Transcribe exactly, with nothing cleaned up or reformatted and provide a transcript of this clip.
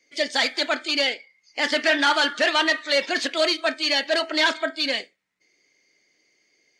चल साहित्य पढ़ती रहे, ऐसे फिर नावल, फिर वन प्ले, फिर स्टोरीज पढ़ती रहे, फिर उपन्यास पढ़ती रहे।